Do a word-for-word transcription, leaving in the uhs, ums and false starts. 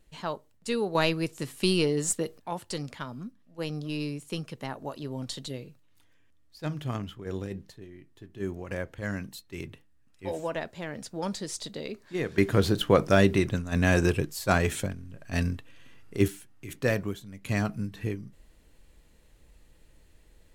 help do away with the fears that often come when you think about what you want to do. Sometimes we're led to, to do what our parents did. If, or what our parents want us to do. Yeah, because it's what they did and they know that it's safe. And, and if if Dad was an accountant who